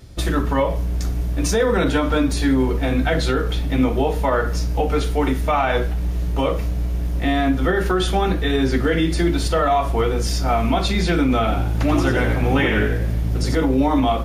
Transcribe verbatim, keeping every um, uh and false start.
Tutor Pro, and today we're going to jump into an excerpt in the Wolfart Opus forty-five book. And the very first one is a grade etude to start off with. It's uh, much easier than the ones that are going to come later. It's a good warm-up